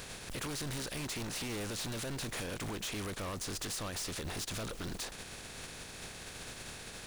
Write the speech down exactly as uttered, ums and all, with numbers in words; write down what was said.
It was in his eighteenth year that an event occurred which he regards as decisive in his development.